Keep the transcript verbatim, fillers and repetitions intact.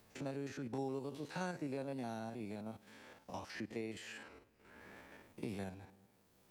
Ismerős úgy bólogatott, hát igen, a nyár, igen, a, a sütés, igen.